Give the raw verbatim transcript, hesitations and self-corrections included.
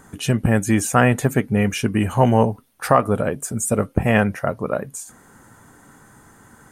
The chimpanzee's scientific name should be Homo troglodytes instead of Pan troglodytes.